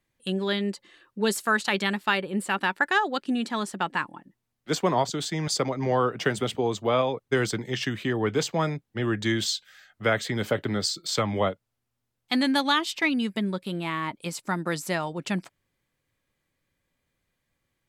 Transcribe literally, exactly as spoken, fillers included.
England was first identified in South Africa. What can you tell us about that one? This one also seems somewhat more transmissible as well. There's an issue here where this one may reduce vaccine effectiveness somewhat. And then the last strain you've been looking at is from Brazil, which unfortunately